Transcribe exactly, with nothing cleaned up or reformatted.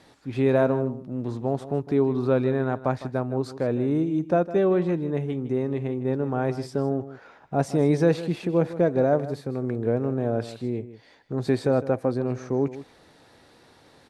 geraram uns bons conteúdos ali, né, na parte da música ali, e tá até hoje ali, né, rendendo e rendendo mais, e são, assim, a Isa acho que chegou a ficar grávida, se eu não me engano, né, acho que, não sei se ela tá fazendo um show,